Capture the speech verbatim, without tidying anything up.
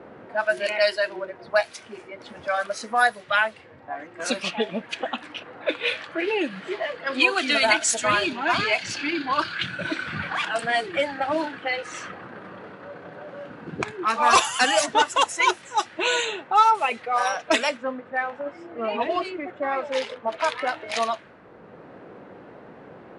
Cover that goes over when it was wet to keep the instrument dry. My survival bag. Very good. Survival bag. Brilliant. You, you were doing extreme, weren't you? Extreme walk. And then in the holding case, I've had a little plastic seat. Oh my god. Uh, my legs on my trousers, my waterproof trousers, my pack up has gone up